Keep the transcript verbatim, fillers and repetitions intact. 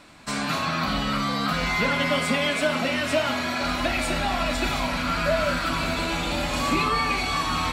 Y'all get those hands up, hands up. Make some noise, go.